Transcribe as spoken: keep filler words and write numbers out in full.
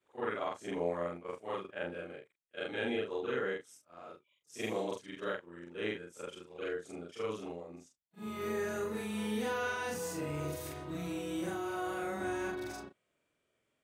chorded oxymoron before the pandemic, and many of the lyrics uh, seem almost to be directly related, such as the lyrics in The Chosen Ones. Yeah, we are safe, we are wrapped